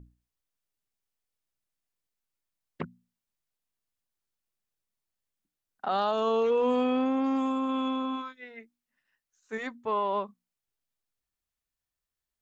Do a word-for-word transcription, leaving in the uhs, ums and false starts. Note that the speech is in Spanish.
Ay, sí, po.